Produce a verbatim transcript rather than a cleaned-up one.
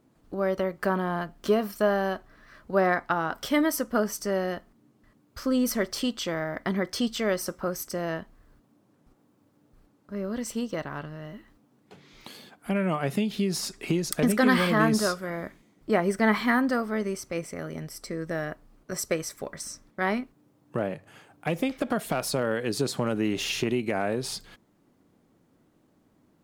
where they're gonna give the, where uh, Kim is supposed to please her teacher, and her teacher is supposed to, wait, what does he get out of it? I don't know. I think he's, he's, I he's think gonna he's hand these... over, yeah, he's gonna hand over these space aliens to the, the Space Force, right? Right. I think the professor is just one of these shitty guys